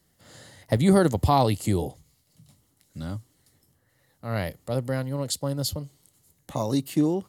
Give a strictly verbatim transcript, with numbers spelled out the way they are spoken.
Have you heard of a polycule? No. All right. Brother Brown, you want to explain this one? Polycule?